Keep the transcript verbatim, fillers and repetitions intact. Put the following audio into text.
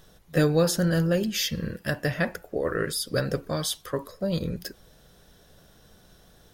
There was an elation at the headquarters when the boss proclaimed.